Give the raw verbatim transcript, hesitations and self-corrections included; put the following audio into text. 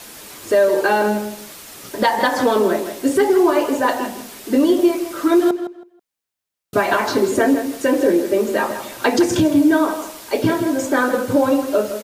So um, that, that's one way. The second way is that the media criminalizes by actually censoring things out. I just cannot, I can't understand the point of